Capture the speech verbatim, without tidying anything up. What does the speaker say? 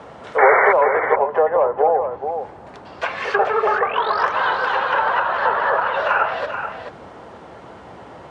원수 아웃되니까 걱정하지 말고.